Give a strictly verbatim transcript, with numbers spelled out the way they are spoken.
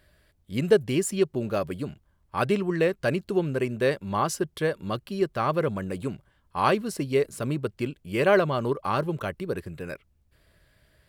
இந்தத் தேசியப் பூங்காவையும் அதில் உள்ள தனித்துவம் நிறைந்த மாசற்ற மக்கிய தாவர மண்ணையும் ஆய்வு செய்ய சமீபத்தில் ஏராளமானோர் ஆர்வம் காட்டி வருகின்றனர்.